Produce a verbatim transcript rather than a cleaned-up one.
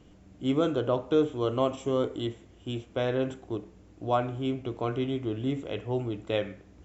even the doctors were not sure if his parents could want him to continue to live at home with them